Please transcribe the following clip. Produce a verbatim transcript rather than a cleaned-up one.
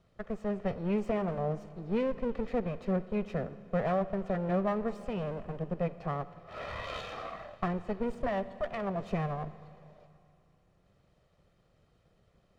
Says that use animals, you can contribute to a future where elephants are no longer seen under the big top. I'm Sydney Smith for Animal Channel.